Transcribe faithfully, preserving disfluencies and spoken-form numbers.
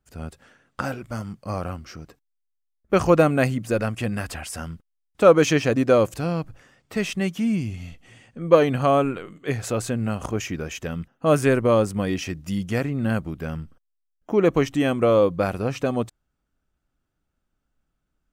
افتاد. قلبم آرام شد. به خودم نهیب زدم که نترسم. تابش شدید آفتاب، تشنگی. با این حال احساس ناخوشی داشتم. حاضر به آزمایش دیگری نبودم. کوله پشتیم را برداشتم و